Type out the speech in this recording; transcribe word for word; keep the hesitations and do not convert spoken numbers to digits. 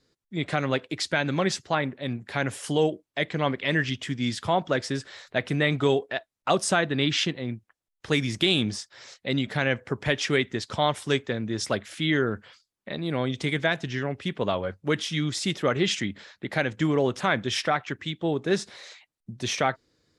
you know, kind of like expand the money supply and, and kind of flow economic energy to these complexes that can then go outside the nation and play these games. And you kind of perpetuate this conflict and this like fear. And, you know, you take advantage of your own people that way, which you see throughout history. They kind of do it all the time. Distract your people with this, distract